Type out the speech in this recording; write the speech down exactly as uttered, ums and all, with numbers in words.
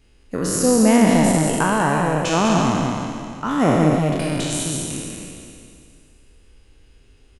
It was so manifest that I had drawn him. I had come to see.